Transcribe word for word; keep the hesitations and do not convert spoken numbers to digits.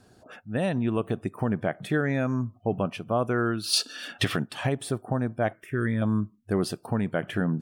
Then you look at the Cornybacterium, a whole bunch of others, different types of Cornybacterium. There was a Cornybacterium